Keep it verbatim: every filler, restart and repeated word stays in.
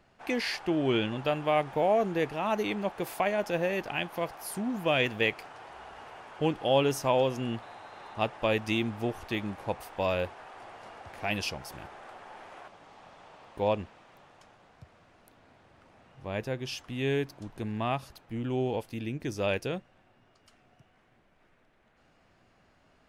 gestohlen. Und dann war Gordon, der gerade eben noch gefeierte Held, einfach zu weit weg. Und Orleshausen hat bei dem wuchtigen Kopfball keine Chance mehr. Gordon. Weitergespielt, gut gemacht. Bülow auf die linke Seite.